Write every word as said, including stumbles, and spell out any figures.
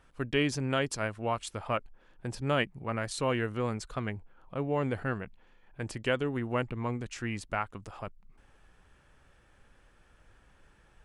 For days and nights I have watched the hut, and tonight, when I saw your villains coming, I warned the hermit, and together we went among the trees back of the hut.